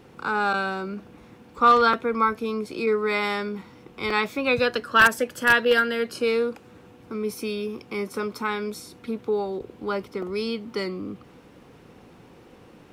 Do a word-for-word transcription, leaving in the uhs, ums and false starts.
um, Koala leopard markings, ear rim, and I think I got the classic tabby on there too. Let me see. And sometimes people like to read, then